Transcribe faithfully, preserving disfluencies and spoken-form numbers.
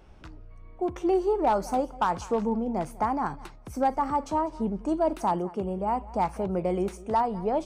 कुठलीही व्यावसायिक पार्श्वभूमी नसताना स्वतःच्या हिमतीवर चालू केलेल्या कॅफे मिडल ईस्टला यश